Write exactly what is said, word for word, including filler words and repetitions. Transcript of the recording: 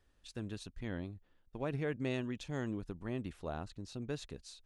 Them disappearing, the white-haired man returned with a brandy flask and some biscuits.